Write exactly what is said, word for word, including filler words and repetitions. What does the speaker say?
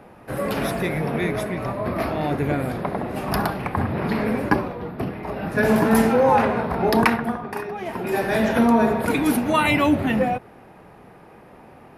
Explique, oui, explique. Oh, devant. It was wide open.